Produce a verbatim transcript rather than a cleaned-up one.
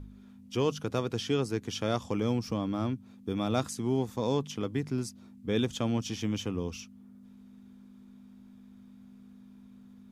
ג'ורג' כתב את השיר הזה כשהיה חולה ומשועמם במהלך סיבוב הופעות של הביטלס ב-אלף תשע מאות שישים ושלוש.